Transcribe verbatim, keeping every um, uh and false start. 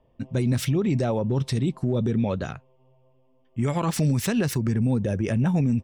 بين فلوريدا وبورتوريكو وبرمودا. يعرف مثلث برمودا بأنه من